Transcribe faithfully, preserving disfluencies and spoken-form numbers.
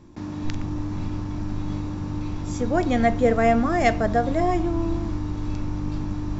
Сегодня на первое мая подавляю